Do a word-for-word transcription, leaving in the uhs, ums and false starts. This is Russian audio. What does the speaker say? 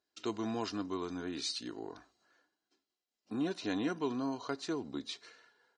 чтобы можно было навесть его. Нет, я не был, но хотел быть.